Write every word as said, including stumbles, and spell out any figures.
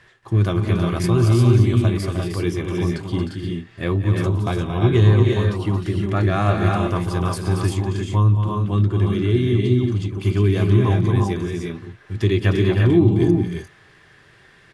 Como eu tava querendo morar sozinho, e eu falei sobre, por exemplo, quanto que é, o Guto tava pagando aluguel, quanto que o Pedro pagava, então eu tava fazendo as contas de quanto, quando que eu deveria ir, o que, que eu podia, o que, que eu iria abrir mão, por exemplo. Eu teria que abrir mão do Uber.